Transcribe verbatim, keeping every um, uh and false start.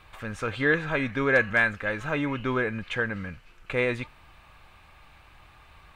And so here's how you do it advanced, guys. How you would do it in the tournament. Okay, as you